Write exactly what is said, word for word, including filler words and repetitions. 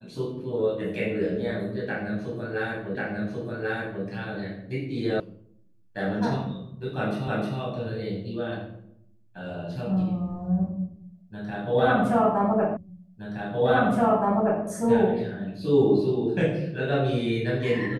น้ำซุปพวกอย่างแกงเหลืองเนี่ยผมจะตักน้ำซุปมาราดผมตักน้ำซุปมาราดบนข้าวเนี่ยนิดเดียวแต่มันชอบค่ะด้วยความชอบความชอบเท่านั้นเองที่ว่าเอ่อชอบอ๋กินอนะครับเพราะว่า ด้วยความชอบเนาะเพราะแบบนะครับเพราะว่าด้วยความชอบเนาะเพราะแบบสู้ ใช่ใช่สู้สู้แล้วก็มีน้ำเย็น